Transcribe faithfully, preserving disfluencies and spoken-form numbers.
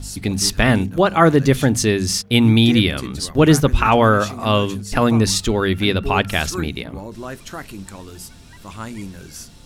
you can spend. What are the differences in mediums? What is the power of telling this story via the podcast medium? Wildlife tracking collars for hyenas.